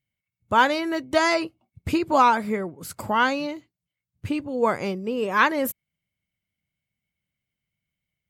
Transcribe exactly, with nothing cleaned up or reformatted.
By the end of the day, people out here was crying. People were in need. I didn't